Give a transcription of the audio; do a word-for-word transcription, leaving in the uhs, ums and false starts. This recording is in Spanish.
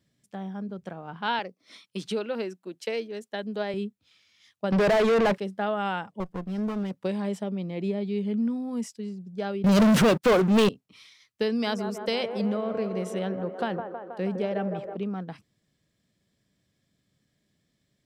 está dejando trabajar. Y yo los escuché, yo estando ahí. Cuando era yo la que estaba oponiéndome pues a esa minería, yo dije, no, esto ya vinieron fue por mí. Entonces me asusté y no regresé al local. Entonces ya eran mis primas las